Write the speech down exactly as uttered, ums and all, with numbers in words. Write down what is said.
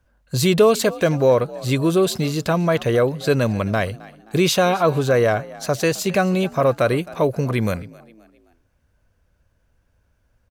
जिद' सेप्तेम्बर जिगुजौ स्निजिथाम मायथाइयाव जोनोम मोननाय ऋचा आहूजाया सासे सिगांनि भारतारि फावखुंग्रिमोन।